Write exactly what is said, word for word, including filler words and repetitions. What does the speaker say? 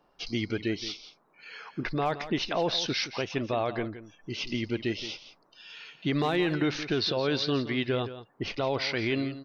ich liebe dich, und mag nicht auszusprechen wagen, ich liebe dich. Die Maienlüfte säuseln wieder, ich lausche hin,